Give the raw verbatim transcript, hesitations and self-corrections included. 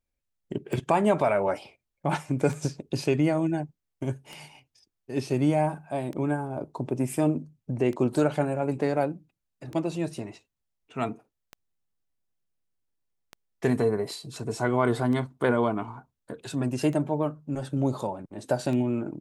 España o Paraguay. Entonces, sería una, sería eh, una competición de cultura general integral. ¿Cuántos años tienes, Rolando? Treinta y tres. Se te salgo varios años, pero bueno, es- veintiséis tampoco no es muy joven. Estás en un,